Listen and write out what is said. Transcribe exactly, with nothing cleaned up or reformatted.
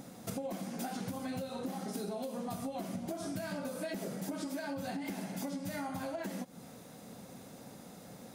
Four, I should put my little carcasses all over my floor. Push them down with a finger, push them down with a hand, push them down on my leg.